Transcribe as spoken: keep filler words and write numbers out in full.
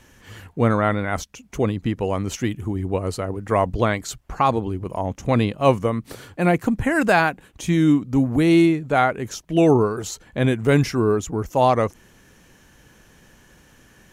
went around and asked twenty people on the street who he was, I would draw blanks probably with all twenty of them. And I compare that to the way that explorers and adventurers were thought of.